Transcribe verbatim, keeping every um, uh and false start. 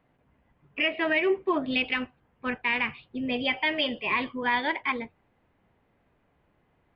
Resolver un puzzle transportará inmediatamente al jugador a la